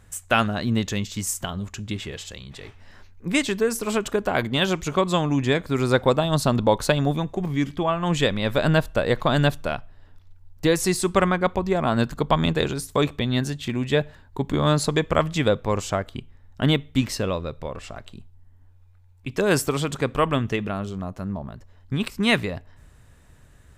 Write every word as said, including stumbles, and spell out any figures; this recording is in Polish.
Stana, innej części Stanów, czy gdzieś jeszcze indziej. Wiecie, to jest troszeczkę tak, nie? Że przychodzą ludzie, którzy zakładają sandboxa i mówią: kup wirtualną ziemię w N F T, jako N F T. Ty jesteś super mega podjarany, tylko pamiętaj, że z twoich pieniędzy ci ludzie kupują sobie prawdziwe Porszaki, a nie pikselowe Porszaki. I to jest troszeczkę problem tej branży na ten moment. Nikt nie wie,